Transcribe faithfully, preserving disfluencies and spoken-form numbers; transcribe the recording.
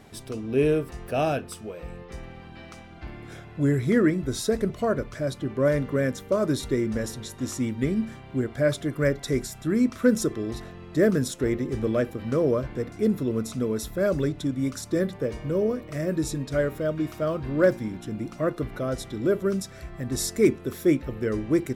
is to live God's way. We're hearing the second part of Pastor Brian Grant's Father's Day message this evening, where Pastor Grant takes three principles demonstrated in the life of Noah that influenced Noah's family to the extent that Noah and his entire family found refuge in the ark of God's deliverance and escaped the fate of their wicked